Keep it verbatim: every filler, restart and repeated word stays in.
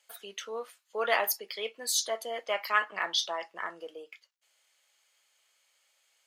Friedhof wurde als Begräbnisstätte der Krankenanstalten angelegt.